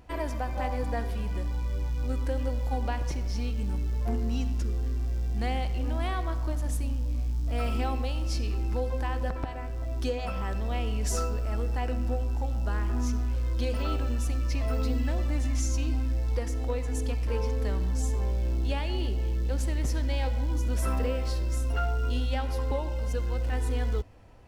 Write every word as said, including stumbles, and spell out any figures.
as batalhas da vida, lutando um combate digno, bonito, né? E não é uma coisa assim, é, realmente voltada para a guerra, não é isso. É lutar um bom combate, guerreiro no sentido de não desistir das coisas que acreditamos. E aí, eu selecionei alguns dos trechos e aos poucos eu vou trazendo